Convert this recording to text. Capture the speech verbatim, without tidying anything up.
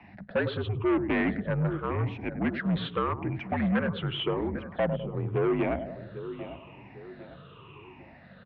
The place isn't very big, and the house at which we stopped in twenty minutes or so is probably there yet.